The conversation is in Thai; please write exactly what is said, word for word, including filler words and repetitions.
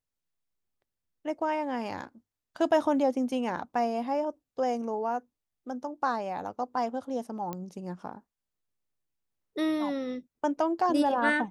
เรียกว่ายังไงอ่ะคือไปคนเดียวจริงๆอ่ะไปให้ตัวเองรู้ว่ามันต้องไปอ่ะแล้วก็ไปเพื่อเคลียร์สมองจริงๆอะค่ะอืมมันต้องการดีเวลาขมากอง